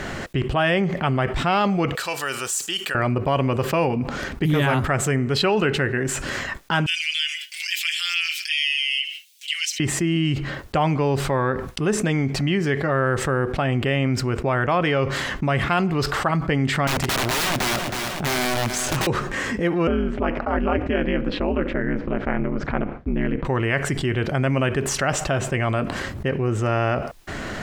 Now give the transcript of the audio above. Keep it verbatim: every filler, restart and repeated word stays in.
be playing and my palm would cover the speaker on the bottom of the phone because yeah. I'm pressing the shoulder triggers. And then if I have a U S B C dongle for listening to music or for playing games with wired audio, my hand was cramping trying to get around that. Um, so it was like, I liked the idea of the shoulder triggers, but I found it was kind of nearly poorly executed. And then when I did stress testing on it, it was... Uh,